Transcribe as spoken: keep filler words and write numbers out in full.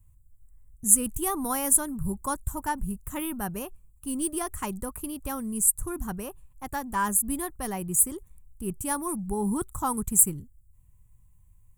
যেতিয়া মই এজন ভোকত থকা ভিক্ষাৰীৰ বাবে কিনি দিয়া খাদ্যখিনি তেওঁ নিষ্ঠুৰভাৱে এটা ডাষ্টবিনত পেলাই দিছিল তেতিয়া মোৰ বহুত খং উঠিছিল।